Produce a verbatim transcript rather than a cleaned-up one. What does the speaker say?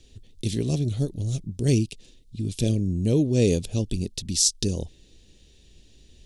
If your loving heart will not break, you have found no way of helping it to be still.